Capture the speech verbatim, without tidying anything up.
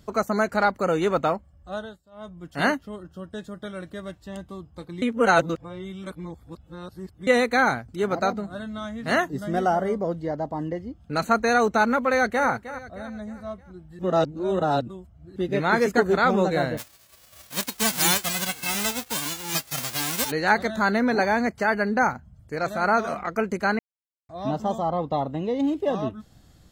का समय खराब करो, ये बताओ। अरे साहब छोटे छोटे लड़के बच्चे हैं तो तकलीफ ये है क्या, ये बता तुम। अरे नहीं स्मेल आ रही बहुत ज्यादा पांडे जी। नशा तेरा उतारना पड़ेगा क्या? अरे नहीं साहब दिमाग इसका खराब हो गया है। ले जाके थाने में लगाएंगे चार डंडा, तेरा सारा अकल ठिकाने। नशा सारा उतार देंगे यहीं पे अभी।